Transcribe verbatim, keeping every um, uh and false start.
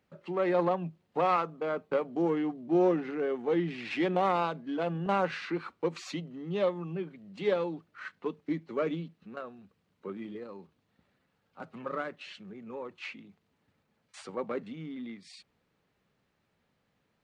светлая лампада тобою, Боже, вожжена для наших повседневных дел, что ты творить нам повелел. От мрачной ночи освободились